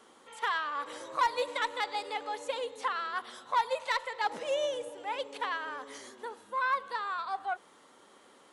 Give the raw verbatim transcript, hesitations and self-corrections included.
Holy Tata, the negotiator. Holy Tata, the peacemaker. The Father of our